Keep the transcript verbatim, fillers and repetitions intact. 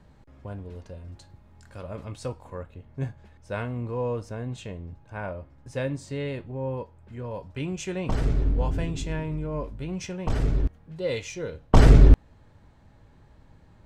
When will it end? God, I'm, I'm so quirky. Zango Zenshin. How? Zensei wo yo bing shilling. Wo feng xiang yo bing shilling. De shi.